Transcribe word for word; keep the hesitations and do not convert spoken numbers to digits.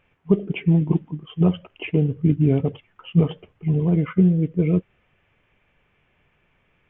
Вот почему группа государств, членов Лиги арабских государств, приняла решение воздержаться.